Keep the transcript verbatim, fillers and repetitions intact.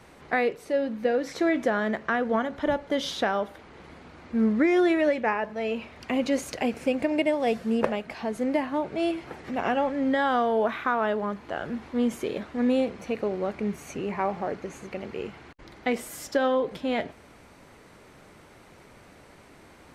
Alright, so those two are done. I want to put up this shelf really, really badly. I just, I think I'm gonna like need my cousin to help me. And I don't know how I want them. Let me see. Let me take a look and see how hard this is gonna be. I still can't